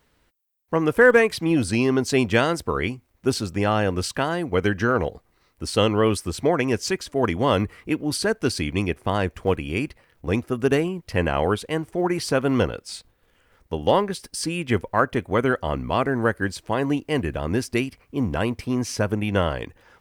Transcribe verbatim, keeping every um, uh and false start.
From the Fairbanks Museum in Saint Johnsbury, this is the Eye on the Sky Weather Journal. The sun rose this morning at six forty-one. It will set this evening at five twenty-eight. Length of the day, ten hours and forty-seven minutes. The longest siege of Arctic weather on modern records finally ended on this date in nineteen seventy-nine.